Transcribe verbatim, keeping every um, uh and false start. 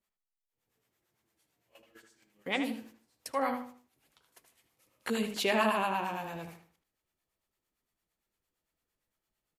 Remy, twirl. Good job.